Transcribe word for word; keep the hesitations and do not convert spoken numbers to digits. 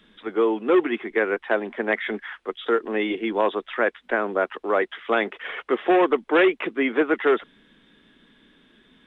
the goal. Nobody could get a telling connection, but certainly he was a threat down that right flank. Before the break, the visitors